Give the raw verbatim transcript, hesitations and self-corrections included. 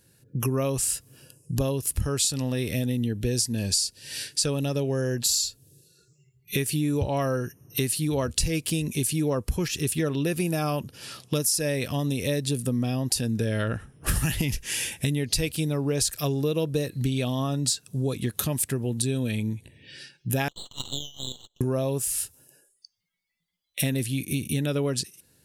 growth, both personally and in your business. So in other words, if you are if you are taking if you are push if you're living out, let's say, on the edge of the mountain there, right, and you're taking a risk a little bit beyond what you're comfortable doing, that growth. And if you, in other words,